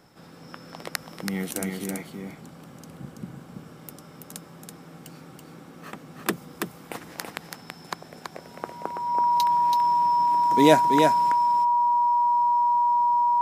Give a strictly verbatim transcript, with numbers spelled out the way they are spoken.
Mirrors back here. Back here. But yeah, but yeah.